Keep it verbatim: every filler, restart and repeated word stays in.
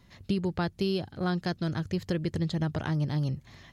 Di Bupati Langkat nonaktif terbit rencana perangin-angin.